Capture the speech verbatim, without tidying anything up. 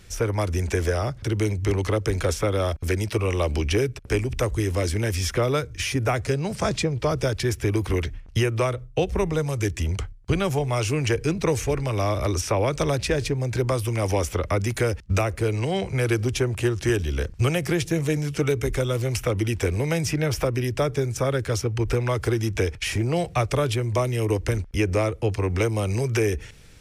țări mari din T V A, trebuie lucra pe încasarea veniturilor la buget, pe lupta cu evaziunea fiscală și dacă nu facem toate aceste lucruri, e doar o problemă de timp până vom ajunge într-o formă la, sau alta la ceea ce mă întrebați dumneavoastră. Adică dacă nu ne reducem cheltuielile, nu ne creștem veniturile pe care le avem stabilite, nu menținem stabilitate în țară ca să putem lua credite și nu atragem banii europeni, e doar o problemă nu de